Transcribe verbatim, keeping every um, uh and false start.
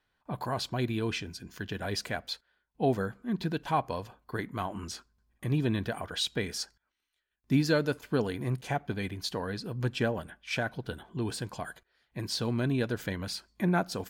across mighty oceans and frigid ice caps, over and to the top of great mountains, and even into outer space. These are the thrilling and captivating stories of Magellan, Shackleton, Lewis and Clark, and so many other famous and not so